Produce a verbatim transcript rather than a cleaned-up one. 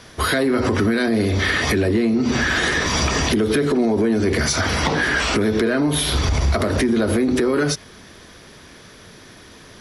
Jaivas por primera vez en la Jane y los tres como dueños de casa. Los esperamos a partir de las veinte horas.